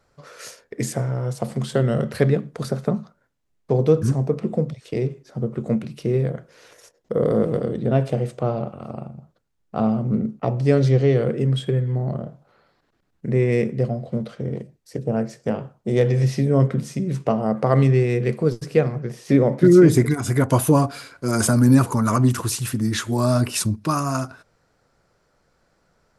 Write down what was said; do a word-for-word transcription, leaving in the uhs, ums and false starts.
Et ça, ça fonctionne euh, très bien pour certains. Pour d'autres, c'est un peu plus compliqué. C'est un peu plus compliqué. Euh, euh, Il y en a qui n'arrivent pas à, à- à bien gérer euh, émotionnellement euh, les, les rencontres, et, etc., et cetera. Et il y a des décisions impulsives par- parmi les, les causes qu'il y a, hein, des décisions Oui, oui, impulsives. c'est clair, c'est clair. Parfois, euh, ça m'énerve quand l'arbitre aussi fait des choix qui sont pas